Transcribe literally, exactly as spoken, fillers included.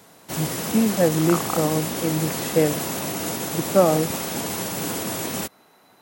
It still has lived on in this shell because